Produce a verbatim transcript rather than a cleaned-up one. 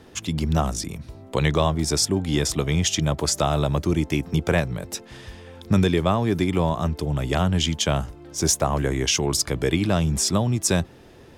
gimnaziji. Po njegovi zaslugi je slovenščina postala maturitetni predmet. Nadaljeval je delo Antona Janežiča, sestavljal je šolska berila in slovnice,